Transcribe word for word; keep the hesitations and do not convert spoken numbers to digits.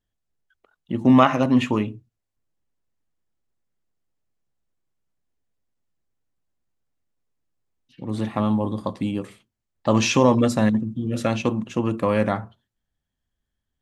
يكون معاه حاجات مشوية. رز الحمام برضه خطير. طب الشرب مثلا، انت بتقول مثلا شرب شرب الكوارع.